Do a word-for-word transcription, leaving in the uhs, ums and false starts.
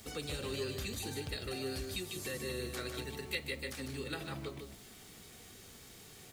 Rupanya Royal Queue, so dekat Royal Queue kita ada, kalau kita tekan dia akan tunjuklah apa